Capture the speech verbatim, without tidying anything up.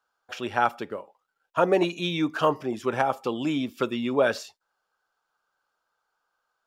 actually have to go? How many E U companies would have to leave for the U S?